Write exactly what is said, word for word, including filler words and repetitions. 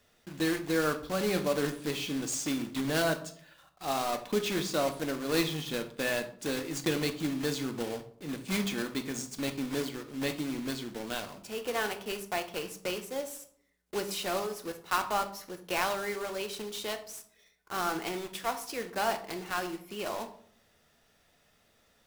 There, there are plenty of other fish in the sea. Do not uh, put yourself in a relationship that uh, is going to make you miserable in the future because it's making miser- making you miserable now. Take it on a case-by-case basis with shows, with pop-ups, with gallery relationships, um, and trust your gut and how you feel.